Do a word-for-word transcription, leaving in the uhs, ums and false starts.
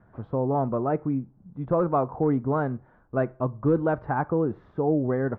for so long. But like we, you talked about Corey Glenn, like a good left tackle is so rare to